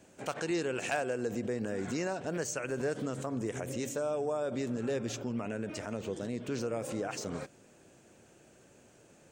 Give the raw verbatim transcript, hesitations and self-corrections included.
تقرير الحالة الذي بين أيدينا أن استعداداتنا تمضي حثيثة، وبإذن الله باش تكون معنا الامتحانات الوطنية تجرى في أحسن وقت.